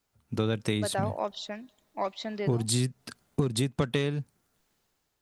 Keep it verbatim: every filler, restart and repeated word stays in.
दो हज़ार तेईस बताओ में। ऑप्शन। ऑप्शन दे दो। उर्जित उर्जित पटेल,